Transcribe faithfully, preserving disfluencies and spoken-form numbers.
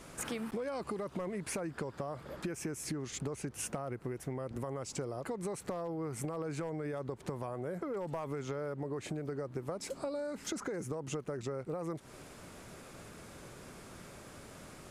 Z kim? No ja akurat mam i psa, i kota. Pies jest już dosyć stary, powiedzmy ma dwanaście lat. Kot został znaleziony i adoptowany. Były obawy, że mogą się nie dogadywać, ale wszystko jest dobrze, także razem